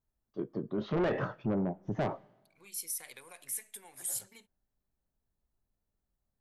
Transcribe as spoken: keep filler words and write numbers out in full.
de, de, de son être, finalement. C'est ça. Oui, c'est ça. Et ben voilà, exactement. Vous ciblez